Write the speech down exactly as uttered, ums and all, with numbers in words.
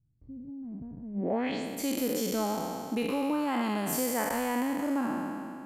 सैथोथि दं, बेखौ मैयानि मोनसे जाथायानो फोरमान